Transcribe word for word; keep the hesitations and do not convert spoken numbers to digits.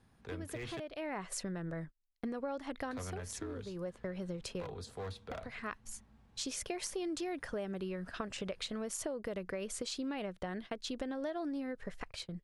He was a petted Arax, remember, and the world had gone so smoothly with her hitherto. Was forced back. Perhaps she scarcely endured calamity or contradiction with so good a grace as she might have done had she been a little nearer perfection.